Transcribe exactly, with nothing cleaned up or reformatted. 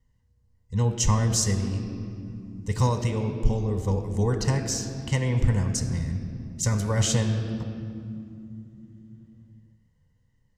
In Old Charm City, they call it the old polar vo- vortex. Can't even pronounce it, man. Sounds Russian.